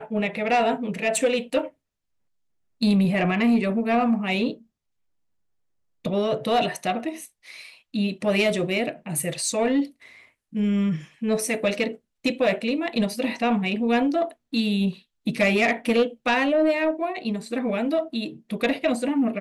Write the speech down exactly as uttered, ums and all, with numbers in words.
una quebrada, un riachuelito, y mis hermanas y yo jugábamos ahí todo, todas las tardes, y podía llover, hacer sol, mm, no sé, cualquier tipo de clima, y nosotros estábamos ahí jugando y, y caía aquel palo de agua y nosotros jugando, y ¿tú crees que nosotros nos